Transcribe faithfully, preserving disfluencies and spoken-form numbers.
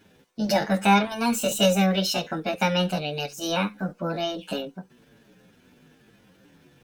Il gioco termina se si esaurisce completamente l'energia oppure il tempo.